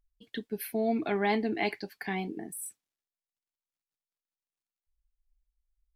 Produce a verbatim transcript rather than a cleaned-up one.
to perform a random act of kindness.